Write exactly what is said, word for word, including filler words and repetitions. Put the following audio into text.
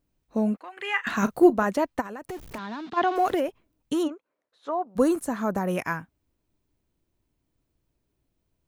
ᱦᱚᱝᱠᱚᱝ ᱨᱮᱭᱟᱜ ᱦᱟᱹᱠᱩ ᱵᱟᱡᱟᱨ ᱛᱟᱞᱟᱛᱮ ᱛᱟᱲᱟᱢ ᱯᱟᱨᱚᱢᱚᱜ ᱨᱮ ᱤᱧ ᱥᱚ ᱵᱟᱹᱧ ᱥᱟᱦᱟᱣ ᱫᱟᱲᱮᱭᱟᱜᱼᱟ ᱾